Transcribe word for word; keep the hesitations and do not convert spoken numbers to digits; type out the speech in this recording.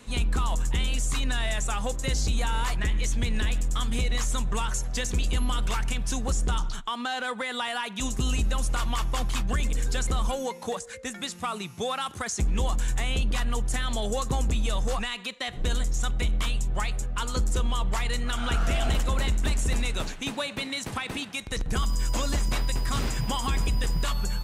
ain't called, I ain't seen her ass, I hope that she alright. Now it's midnight, I'm hitting some blocks, just me and my Glock came to a stop. I'm at a red light, I usually don't stop, my phone keep ringing, just a hoe of course. This bitch probably bored, I press ignore. I ain't got no time, a whore gon' be a whore. Now I get that feeling, something ain't right. I look to my right and I'm like, damn, there go that flexin' nigga. He waving his pipe, he get the dump, bullets get the cum, my heart get the dumpin'.